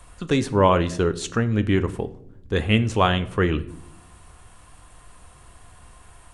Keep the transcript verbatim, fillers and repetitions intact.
These varieties are extremely beautiful, the hens laying freely.